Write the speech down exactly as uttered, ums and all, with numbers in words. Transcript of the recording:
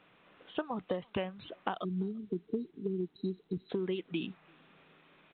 Some of their stems are among the great rarities of Philately.